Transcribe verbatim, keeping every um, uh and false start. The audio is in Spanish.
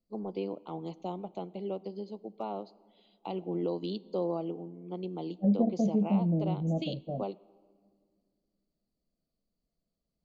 Como te digo, aún estaban bastantes lotes desocupados, algún lobito, algún animalito Cualquier que se cosita me arrastra, sí, imagino persona. cual,